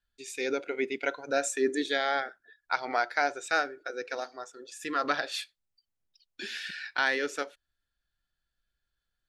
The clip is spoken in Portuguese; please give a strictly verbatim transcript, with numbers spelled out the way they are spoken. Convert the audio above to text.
de cedo, aproveitei pra acordar cedo e já arrumar a casa, sabe? Fazer aquela arrumação de cima a baixo. Aí eu só